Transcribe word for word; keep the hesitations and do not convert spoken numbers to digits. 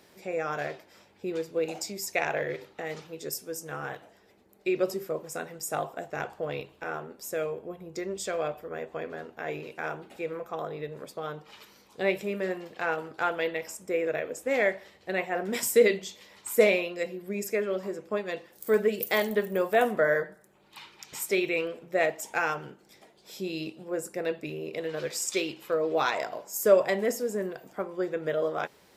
chaotic. He was way too scattered, and he just was not able to focus on himself at that point. Um, so when he didn't show up for my appointment, I um, gave him a call and he didn't respond. And I came in um, on my next day that I was there, and I had a message saying that he rescheduled his appointment for the end of November, stating that um, he was going to be in another state for a while. So, and this was in probably the middle of October.